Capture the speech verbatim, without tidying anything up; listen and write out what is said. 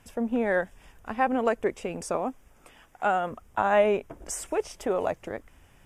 From here, I have an electric chainsaw. Um, I switched to electric